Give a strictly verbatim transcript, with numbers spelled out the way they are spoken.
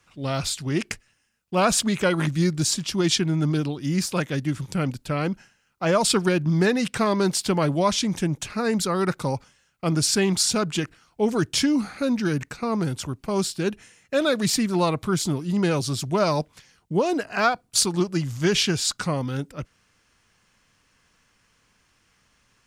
last week. Last week, I reviewed the situation in the Middle East like I do from time to time. I also read many comments to my Washington Times article on the same subject. Over two hundred comments were posted, and I received a lot of personal emails as well. One absolutely vicious comment.